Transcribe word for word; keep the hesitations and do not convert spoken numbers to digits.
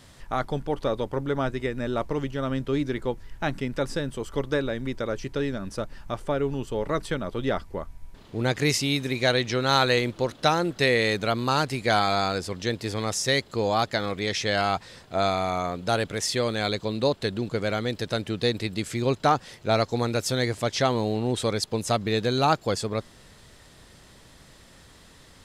ha comportato problematiche nell'approvvigionamento idrico. Anche in tal senso Scordella invita la cittadinanza a fare un uso razionato di acqua. Una crisi idrica regionale importante, drammatica, le sorgenti sono a secco, Acca non riesce a, a dare pressione alle condotte e dunque veramente tanti utenti in difficoltà. La raccomandazione che facciamo è un uso responsabile dell'acqua e soprattutto